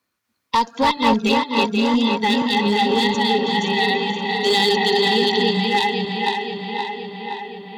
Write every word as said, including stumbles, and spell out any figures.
Actualmente milita en la lucha de la lotería.